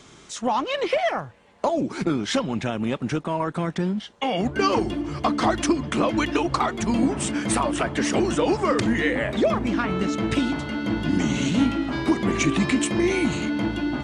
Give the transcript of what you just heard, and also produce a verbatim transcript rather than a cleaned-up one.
What's wrong in here? Oh, uh, someone tied me up and took all our cartoons. Oh, no! A cartoon club with no cartoons? Sounds like the show's over, yeah. You're behind this, Pete. Me? What makes you think it's me?